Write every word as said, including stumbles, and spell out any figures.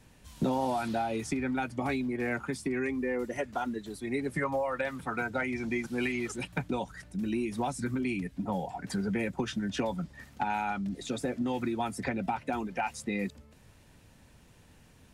No, and I see them lads behind me there, Christy Ring there with the head bandages. We need a few more of them for the guys in these Malays. Look, the Malays, was it a Malay? No, it was a bit of pushing and shoving. Um, it's just that nobody wants to kind of back down at that stage.